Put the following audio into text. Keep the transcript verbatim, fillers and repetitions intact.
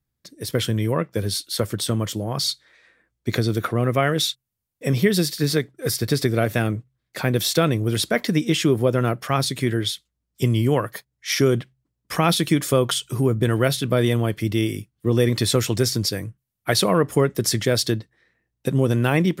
especially New York, that has suffered so much loss because of the coronavirus. And here's a statistic, a statistic that I found kind of stunning with respect to the issue of whether or not prosecutors in New York should prosecute folks who have been arrested by the N Y P D relating to social distancing. I saw a report that suggested that more than ninety